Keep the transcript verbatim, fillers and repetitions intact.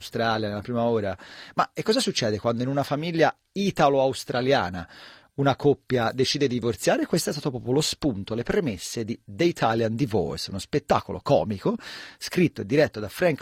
Australia nella prima ora. Ma e cosa succede quando in una famiglia italo-australiana una coppia decide di divorziare? Questo è stato proprio lo spunto, le premesse di The Italian Divorce, uno spettacolo comico scritto e diretto da Frank